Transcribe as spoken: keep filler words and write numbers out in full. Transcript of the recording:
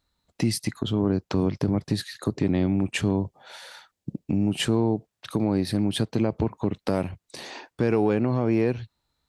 artístico, sobre todo el tema artístico, tiene mucho, mucho, como dicen, mucha tela por cortar. Pero bueno, Javier,